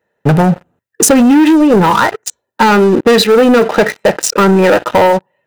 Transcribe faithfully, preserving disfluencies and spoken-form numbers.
So usually not. Um, there's really no quick fix or miracle